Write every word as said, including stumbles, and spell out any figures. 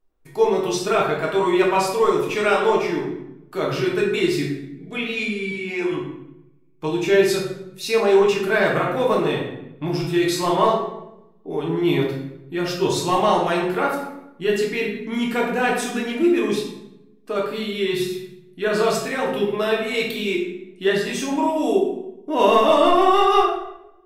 Комнату страха, которую я построил вчера ночью. Как же это бесит. Блин. Получается, все мои очи-края бракованные? Может, я их сломал? О, нет. Я что, сломал Майнкрафт? Я теперь никогда отсюда не выберусь? Так и есть. Я застрял тут навеки. Я здесь умру. А-а-а!